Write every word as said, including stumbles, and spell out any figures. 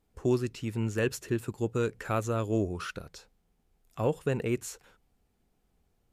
positiven Selbsthilfegruppe Casa Rojo statt. Auch wenn AIDS